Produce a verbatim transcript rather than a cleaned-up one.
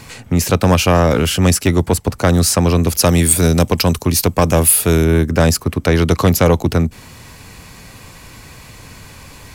ministra Tomasza Szymańskiego po spotkaniu z samorządowcami w, na początku listopada w Gdańsku tutaj, że do końca roku ten